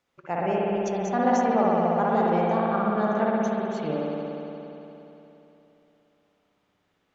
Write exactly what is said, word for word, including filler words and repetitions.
Carrer mitjançant la seva obra per la dreta amb una altra construcció.